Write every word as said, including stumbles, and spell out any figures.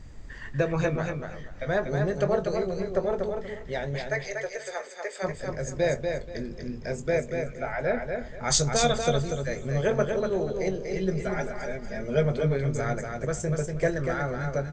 ده مهم عامة. تمام. وان انت برضه ايه، وان انت برضه يعني محتاج انت تفهم تفهم الاسباب، ال- الاسباب اللي مزعلاه عشان تعرف ترضيه ازاي، من غير ما تقول له ايه ال- إيه اللي مزعلك، فاهم يعني، من غير ما تقول له ايه اللي مزعلك انت، بس انت تتكلم معاه وان انت